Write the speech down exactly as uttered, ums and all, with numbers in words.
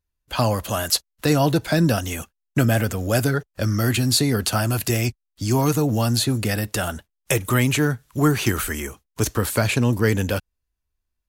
Power plants, they all depend on you. No matter the weather, emergency, or time of day, you're the ones who get it done. At Grainger, we're here for you with professional-grade industrial